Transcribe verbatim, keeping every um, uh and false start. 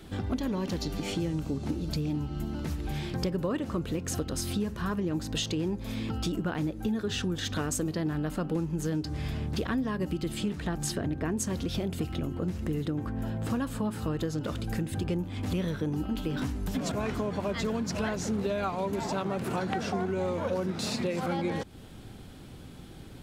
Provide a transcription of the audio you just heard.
und erläuterte die vielen guten Ideen. Der Gebäudekomplex wird aus vier Pavillons bestehen, die über eine innere Schulstraße miteinander verbunden sind. Die Anlage bietet viel Platz für eine ganzheitliche Entwicklung und Bildung. Voller Vorfreude sind auch die künftigen Lehrerinnen und Lehrer. Zwei Kooperationsklassen der August-Hermann-Francke-Schule und der Evangelischen